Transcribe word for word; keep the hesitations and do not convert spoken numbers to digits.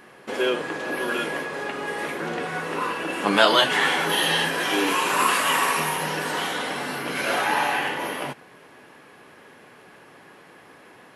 A melon.